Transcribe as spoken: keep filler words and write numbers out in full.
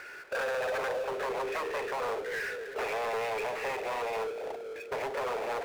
Euh, alors, ce que je fais, c'est que je, j'essaie de vous,